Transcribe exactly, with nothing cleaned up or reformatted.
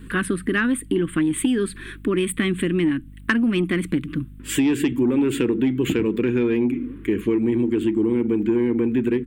casos graves y los fallecidos por esta enfermedad, argumenta el experto. Sigue circulando el serotipo cero tres de dengue, que fue el mismo que circuló en el veintidós y en el veintitrés,